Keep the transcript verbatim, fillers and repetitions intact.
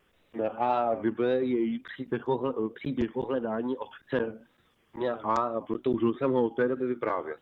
a Bible její příběh o, příběh o hledání otce a prodloužil jsem ho od té doby vyprávět.